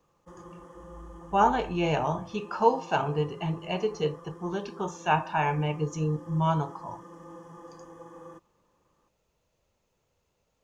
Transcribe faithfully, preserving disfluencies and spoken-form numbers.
While at Yale, he co-founded and edited the political satire magazine "Monocle".